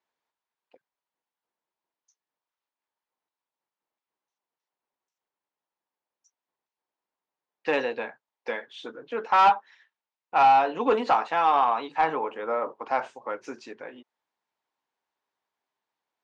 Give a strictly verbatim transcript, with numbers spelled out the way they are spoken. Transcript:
对对对对，是的，就他啊、呃如果你长相一开始我觉得不太符合自己的一